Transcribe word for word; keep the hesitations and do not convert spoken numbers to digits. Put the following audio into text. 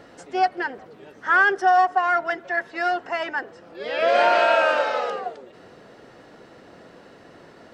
Statement. Hands off our winter fuel payment. Yeah!